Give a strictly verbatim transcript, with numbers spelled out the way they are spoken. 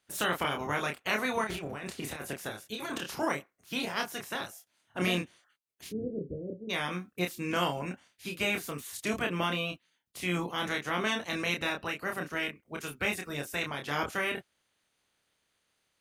certifiable, right? Like everywhere he went, he's had success. Even Detroit, he had success. I mean, he was a bad G M. It's known. He gave some stupid money to Andre Drummond and made that Blake Griffin trade, which was basically a save my job trade.